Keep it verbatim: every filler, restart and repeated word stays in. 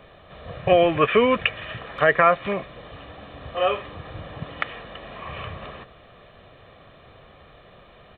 All the food. Hi, Carsten. Hello.